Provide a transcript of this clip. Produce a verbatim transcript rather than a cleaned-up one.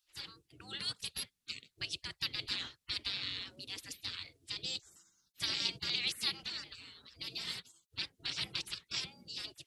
Dulu kita begitu tak ada ada media sosial. Jadi saya interesan kan maknanya bahan bacaan yang kita